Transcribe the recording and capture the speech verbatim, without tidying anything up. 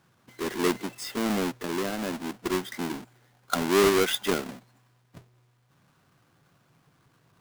per l'edizione italiana di Bruce Lee a Warriors Journey.